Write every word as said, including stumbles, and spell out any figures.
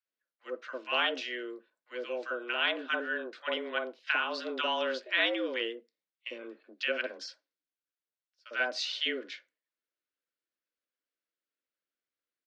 would provide you with over nine hundred twenty-one thousand dollars annually in dividends. So that's huge.